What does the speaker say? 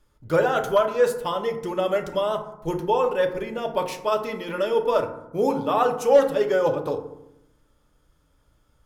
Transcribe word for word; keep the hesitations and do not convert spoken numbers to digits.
ગયા અઠવાડિયે સ્થાનિક ટુર્નામેન્ટમાં ફૂટબોલ રેફરીના પક્ષપાતી નિર્ણયો પર હું લાલચોળ થઈ ગયો હતો.